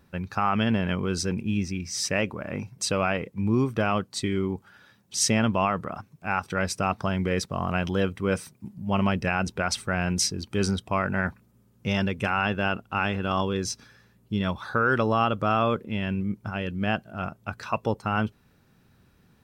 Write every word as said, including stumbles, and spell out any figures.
in common, and it was an easy segue. So I moved out to Santa Barbara after I stopped playing baseball, and I lived with one of my dad's best friends, his business partner, and a guy that I had always, you know, heard a lot about, and I had met a, a couple times.